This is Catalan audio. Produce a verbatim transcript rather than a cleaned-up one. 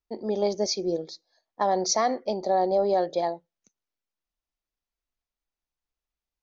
milers de civils, avançant entre la neu i el gel.